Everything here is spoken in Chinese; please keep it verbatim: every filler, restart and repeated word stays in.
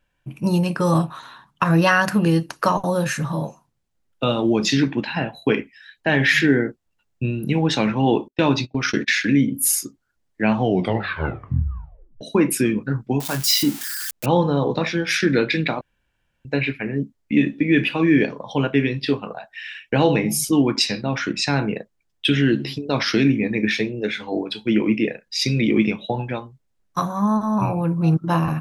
你那个耳压特别高的时候，呃，我其实不太会，但是，嗯，因为我小时候掉进过水池里一次，然后我当时会自由泳，但是不会换气。然后呢，我当时试着挣扎，但是反正越越飘越远了，后来被别人救上来。然后每次我潜到水下面，就是听到水里面那个声音的时候，我就会有一点心里有一点慌张。哦，嗯，我明白。